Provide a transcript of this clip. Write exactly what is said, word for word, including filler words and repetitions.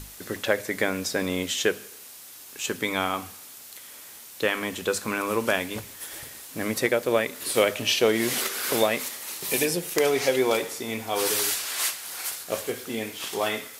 to protect against any ship shipping uh, damage. It does come in a little baggie. Let me take out the light so I can show you the light. It is a fairly heavy light, seeing how it is a fifty inch light.